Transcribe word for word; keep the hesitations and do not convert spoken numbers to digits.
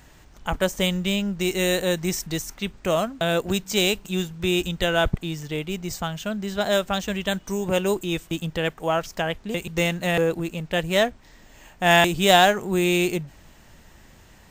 After sending the uh, uh, this descriptor, uh, we check use by interrupt is ready. This function, this uh, function return true value if the interrupt works correctly. Then uh, we enter here. Uh, here we